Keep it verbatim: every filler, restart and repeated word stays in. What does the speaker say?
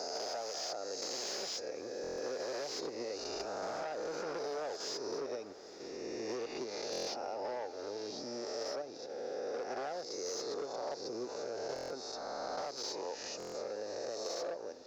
Scotland